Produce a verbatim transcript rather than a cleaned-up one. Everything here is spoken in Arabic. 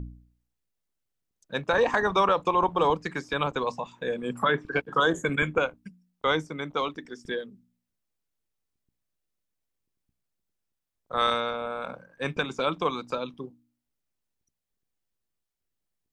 انت اي حاجه في دوري ابطال اوروبا لو قلت كريستيانو هتبقى صح، يعني كويس كويس ان انت كويس ان انت قلت كريستيانو. آه... انت اللي سالته ولا اللي سالته؟